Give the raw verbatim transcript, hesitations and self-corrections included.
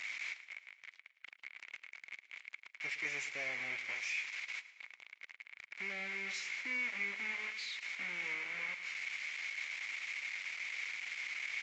Es que se está muy fácil. La luz de vivir es mi amor.